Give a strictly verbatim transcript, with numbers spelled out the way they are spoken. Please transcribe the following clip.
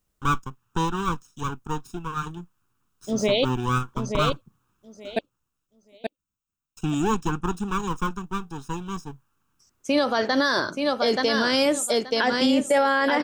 plata, pero aquí al próximo año sí okay. se podría comprar. Okay. Okay. Sí, aquí al próximo año faltan cuántos, seis meses. Sí, no falta nada. Sí, no falta el tema nada. es, el tema a ti es, te van a